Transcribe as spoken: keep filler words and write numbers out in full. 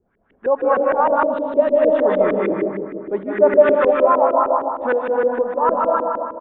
There'll be a problem scheduled for you, but you got to show up to, to God.